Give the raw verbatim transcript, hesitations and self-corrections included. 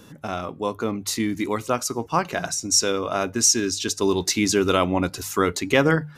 Uh, welcome to the Orthodoxical Podcast. And so uh, this is just a little teaser that I wanted to throw together